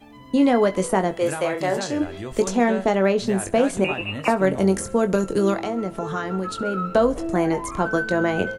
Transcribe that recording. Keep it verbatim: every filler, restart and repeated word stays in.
You know what the setup is there, don't you? The Terran Federation space navy discovered and explored both Uller and Niflheim, which made both planets public domain.